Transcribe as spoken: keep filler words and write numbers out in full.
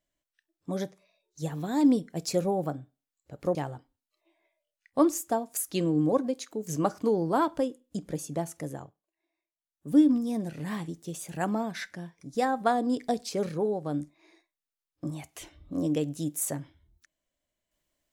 «Может, я вами очарован?» – попробовала. Он встал, вскинул мордочку, взмахнул лапой и про себя сказал: «Вы мне нравитесь, ромашка, я вами очарован». Нет, не годится.